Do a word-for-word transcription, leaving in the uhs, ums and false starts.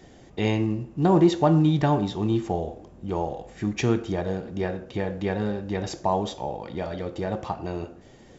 and nowadays one knee down is only for your future the other the other the other the other the other spouse or ya your the other partner